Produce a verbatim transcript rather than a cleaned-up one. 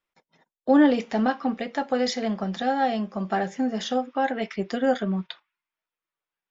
Una lista más completa puede ser encontrada en "Comparación de software de escritorio remoto".